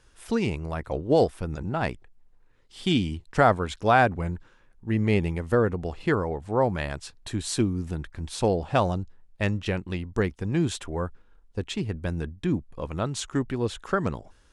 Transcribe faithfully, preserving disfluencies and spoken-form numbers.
fleeing like a wolf in the night. He, Travers Gladwin, remaining a veritable hero of romance to soothe and console Helen and gently break the news to her that she had been the dupe of an unscrupulous criminal